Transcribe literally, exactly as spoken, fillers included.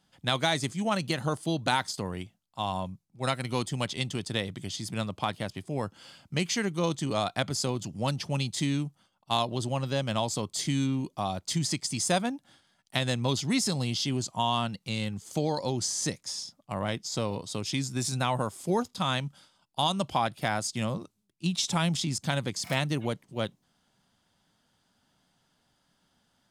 Now, guys, if you want to get her full backstory, um, we're not going to go too much into it today because she's been on the podcast before. Make sure to go to uh, episodes one twenty-two uh, was one of them, and also two, uh, two sixty-seven. And then most recently, she was on in four oh six. All right. So so she's this is now her fourth time on the podcast. You know, each time she's kind of expanded what what